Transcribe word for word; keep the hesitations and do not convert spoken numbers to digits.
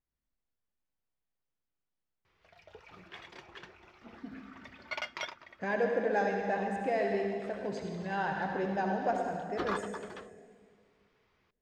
Claro, pero la ventaja es que a él le gusta cocinar. Aprendamos bastante recetas.